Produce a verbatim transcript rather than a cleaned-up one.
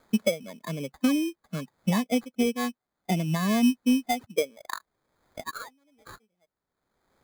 Thurman. I'm an attorney, I'm not educator, and a man who has been there. I'm